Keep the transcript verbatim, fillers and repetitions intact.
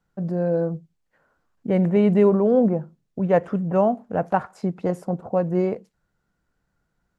de... Il y a une vidéo longue où il y a tout dedans, la partie pièce en trois D,